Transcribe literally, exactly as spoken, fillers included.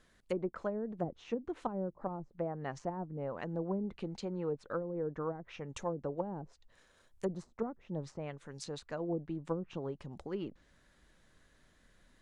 They declared that should the fire cross Van Ness Avenue and the wind continue its earlier direction toward the west, the destruction of San Francisco would be virtually complete.